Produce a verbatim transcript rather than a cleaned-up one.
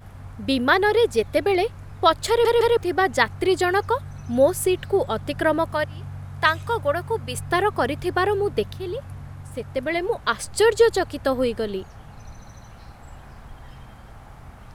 ବିମାନରେ ଯେତେବେଳେ ପଛରେ ଥିବା ଯାତ୍ରୀ ଜଣକ ମୋ ସିଟ୍‌କୁ ଅତିକ୍ରମ କରି ତାଙ୍କ ଗୋଡ଼କୁ ବିସ୍ତାର କରିଥିବାର ମୁଁ ଦେଖିଲି, ସେତେବେଳେ ମୁଁ ଆଶ୍ଚର୍ଯ୍ୟଚକିତ ହୋଇଗଲି।